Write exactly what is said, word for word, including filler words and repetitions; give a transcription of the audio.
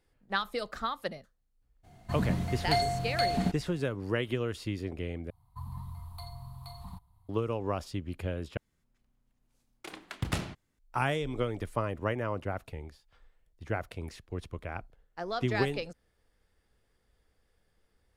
not feel confident. Okay, this That's was scary. This was a regular season game that a little rusty because I am going to find right now on DraftKings, the DraftKings Sportsbook app. I love DraftKings.